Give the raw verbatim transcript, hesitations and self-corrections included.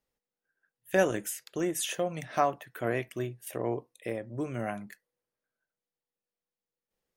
Felix, please show me how to correctly throw a boomerang.